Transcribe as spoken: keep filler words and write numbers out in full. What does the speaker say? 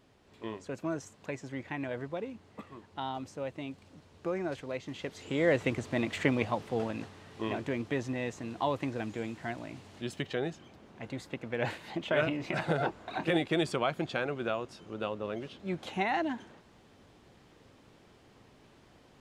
Mm. So it's one of those places where you kind of know everybody. Um, so I think building those relationships here, I think has been extremely helpful in mm. you know, doing business and all the things that I'm doing currently. Do you speak Chinese? I do speak a bit of Chinese. Yeah. Yeah. Can you can you survive in China without without the language? You can.